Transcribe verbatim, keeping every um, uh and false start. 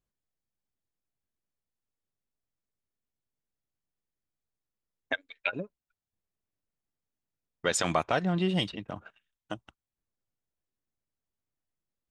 Olha, vai ser um batalhão de gente, então.